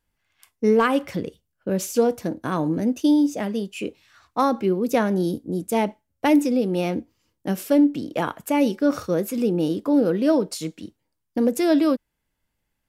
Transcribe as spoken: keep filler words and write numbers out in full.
likely 和 certain 啊，我们听一下例句哦。比如讲你你在班级里面呃分笔啊，在一个盒子里面一共有六支笔，那么这个六